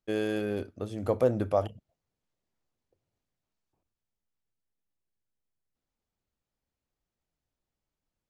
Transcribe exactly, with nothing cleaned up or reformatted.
euh, dans une campagne de Paris.